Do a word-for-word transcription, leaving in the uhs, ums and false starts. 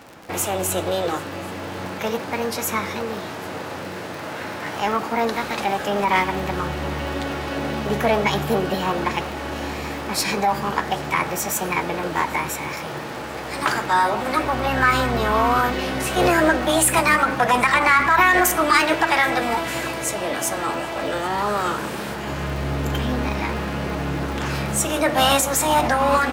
Pasensya si Nino. Galit pa rin siya sa akin eh. Ewan ko rin bakit ganito yung nararamdaman ko. Hindi ko rin maintindihan bakit masyado akong apektado sa sinabi ng bata sa akin. Ano ka ba? Huwag mo nang problemahin yun. Sige na, mag-base ka na, magpaganda ka na para mas gumaan yung pakiramdam mo. Sige na, samahan ko na. Kayo na lang. Sige na, bes. Masaya doon.